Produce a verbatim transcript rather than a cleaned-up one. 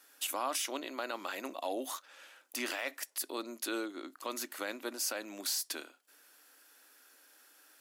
Ich war schon in meiner Meinung auch direkt und äh, konsequent, wenn es sein musste.